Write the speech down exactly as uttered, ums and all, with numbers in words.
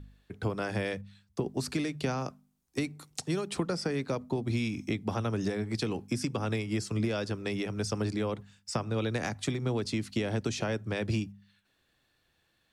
fit होना है, तो उसके लिए क्या एक यू नो छोटा सा एक आपको भी एक बहाना मिल जाएगा कि चलो इसी बहाने ये सुन लिया आज हमने, ये हमने समझ लिया और सामने वाले ने एक्चुअली में वो अचीव किया है, तो शायद मैं भी